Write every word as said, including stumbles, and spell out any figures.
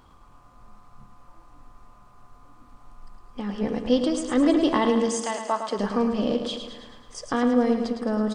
Now here are my pages. I'm going to be adding this static block to the home page. So I'm going to go